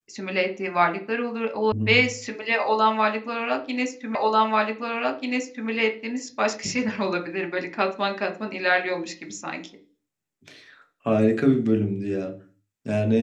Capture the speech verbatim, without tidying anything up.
simüle ettiği varlıklar olur, olur hmm. ve simüle olan varlıklar olarak yine simüle olan varlıklar olarak yine simüle ettiğimiz başka şeyler olabilir. Böyle katman katman ilerliyormuş gibi sanki. Harika bir bölümdü ya. Yani